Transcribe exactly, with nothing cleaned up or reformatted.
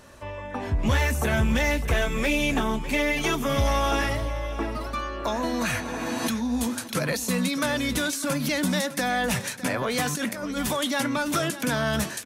Muéstrame el camino que yo voy. Oh, tú, tú eres el imán y yo soy el metal. Me voy acercando y voy armando el plan.